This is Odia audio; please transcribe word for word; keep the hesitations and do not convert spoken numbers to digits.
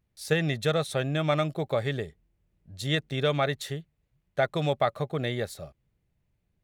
ସେ ନିଜର ସୈନ୍ୟମାନଙ୍କୁ କହିଲେ, ଯିଏ ତୀର ମାରିଛି, ତାକୁ ମୋ ପାଖକୁ ନେଇ ଆସ ।